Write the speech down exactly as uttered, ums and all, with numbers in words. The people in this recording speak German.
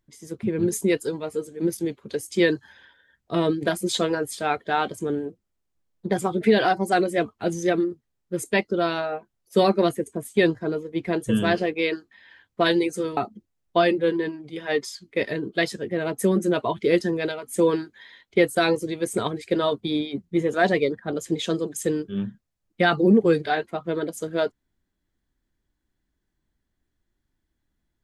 dieses, okay, wir müssen jetzt irgendwas, also wir müssen wie protestieren. Ähm, das ist schon ganz stark da, dass man, das auch viele halt einfach sagen, dass sie haben, also sie haben Respekt oder Sorge, was jetzt passieren kann. Also wie kann es jetzt mhm. weitergehen? Vor allen Dingen so Freundinnen, die halt ge- gleiche Generation sind, aber auch die älteren Generationen, die jetzt sagen, so die wissen auch nicht genau, wie wie es jetzt weitergehen kann. Das finde ich schon so ein bisschen mhm. ja beunruhigend einfach, wenn man das so hört.